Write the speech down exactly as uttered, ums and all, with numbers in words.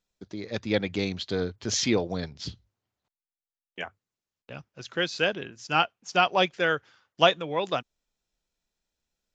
at the at the end of games to to seal wins. Yeah, yeah. As Chris said, it's not it's not like they're lighting the world on.